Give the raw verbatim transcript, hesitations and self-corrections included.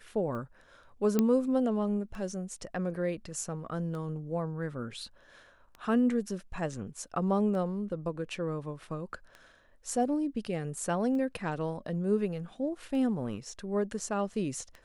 four was a movement among the peasants to emigrate to some unknown warm rivers. Hundreds of peasants, among them the Bogucharovo folk, suddenly began selling their cattle and moving in whole families toward the southeast,